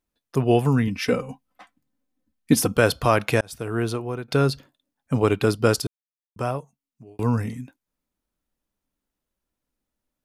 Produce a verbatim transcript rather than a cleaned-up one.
The Wolverine Show. It's the best podcast there is at what it does, and what it does best is about Wolverine.